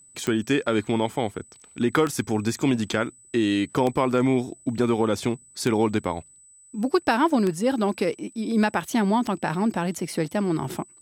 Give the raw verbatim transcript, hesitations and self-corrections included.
sexualité avec mon enfant en fait. L'école, c'est pour le discours médical et quand on parle d'amour ou bien de relation, c'est le rôle des parents. Beaucoup de parents vont nous dire, donc, il m'appartient à moi en tant que parent de parler de sexualité à mon enfant.